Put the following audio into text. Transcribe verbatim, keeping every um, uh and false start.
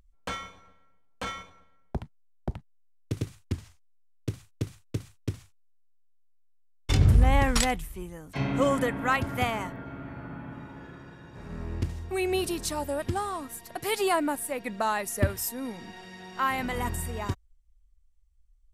Claire Redfield, hold it right there. We meet each other at last. A pity I must say goodbye so soon. I am Alexia.